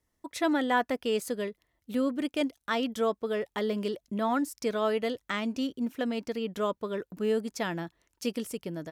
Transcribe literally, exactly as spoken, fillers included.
രൂക്ഷമല്ലാത്ത കേസുകൾ lubricant I ഡ്രോപ്പുകൾ അല്ലെങ്കിൽ non steroidal anti inflammatory ഡ്രോപ്പുകൾ ഉപയോഗിച്ചാണ് ചികിത്സിക്കുന്നത്.